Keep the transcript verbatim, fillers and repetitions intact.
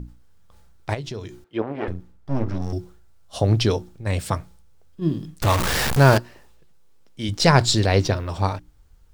白酒永远不如红酒耐放。嗯，好，那以价值来讲的话，